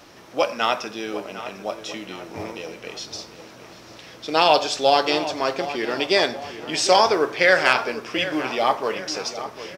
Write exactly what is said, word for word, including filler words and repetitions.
what not to do and, and what to do on a daily basis. So now I'll just log into my computer, and again, you saw the repair happen pre-boot of the operating system.